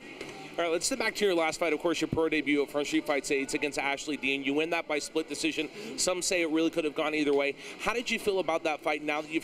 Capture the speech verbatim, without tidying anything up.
All right, let's sit back to your last fight. Of course, your pro debut at Front Street Fights eight against Ashley Dean. You win that by split decision. Some say it really could have gone either way. How did you feel about that fight now that you've